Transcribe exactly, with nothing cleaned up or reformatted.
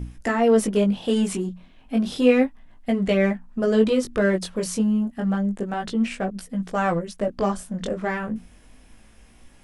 The sky was again hazy, and here and there melodious birds were singing among the mountain shrubs and flowers that blossomed around.